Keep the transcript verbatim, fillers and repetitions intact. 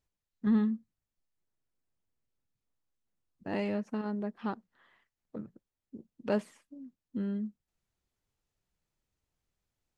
مم. ايوه صح عندك حق. بس. مم.